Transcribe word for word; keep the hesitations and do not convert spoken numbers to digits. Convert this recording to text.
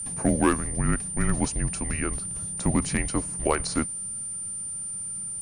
programming really, really was new to me and took a change of mindset.